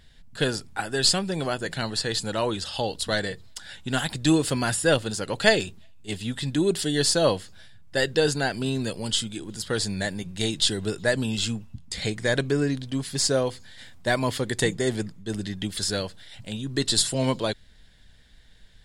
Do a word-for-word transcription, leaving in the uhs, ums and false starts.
Because there's something about that conversation that always halts right at, you know, I could do it for myself. And it's like, okay, if you can do it for yourself, that does not mean that once you get with this person, that negates your ability. That means you take that ability to do for self, that motherfucker take their ability to do for self, and you bitches form up like